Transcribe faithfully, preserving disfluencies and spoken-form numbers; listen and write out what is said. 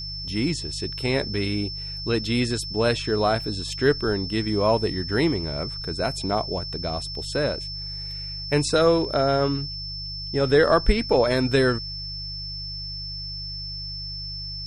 Jesus. It can't be, let Jesus bless your life as a stripper and give you all that you're dreaming of, because that's not what the gospel says. And so, um, you know, there are people, and they're